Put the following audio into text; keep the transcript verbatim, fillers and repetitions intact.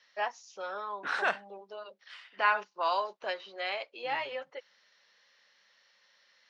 Ação, como o mundo dá voltas, né? E aí eu Uhum. te